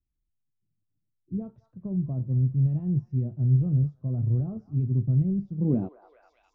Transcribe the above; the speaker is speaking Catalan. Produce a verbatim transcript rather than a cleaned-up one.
Llocs que comporten itinerància en zones escolars rurals i agrupaments rurals.